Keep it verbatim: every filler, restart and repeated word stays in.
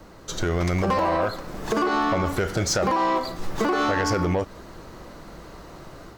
Two, and then the bar on the fifth and seventh. Like I said, the most